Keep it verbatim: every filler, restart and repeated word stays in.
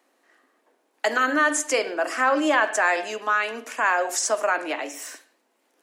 Yn anad dim, yr hawl i adael yw maen prawf sofraniaeth.